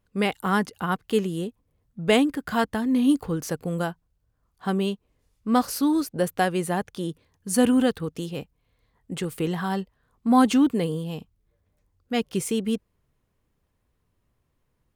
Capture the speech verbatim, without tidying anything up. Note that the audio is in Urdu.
میں آج آپ کے لیے بینک کھاتہ نہیں کھول سکوں گا۔ ہمیں مخصوص دستاویزات کی ضرورت ہوتی ہے جو فی الحال موجود نہیں ہیں۔ میں کسی بھی